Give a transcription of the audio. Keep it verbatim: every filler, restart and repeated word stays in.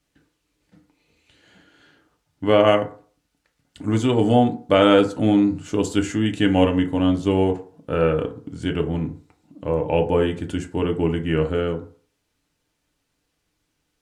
و روز دوم بعد از اون شستشویی که ما رو میکنن ظهر زیر اون آبایی که توش پر گل گیاهه،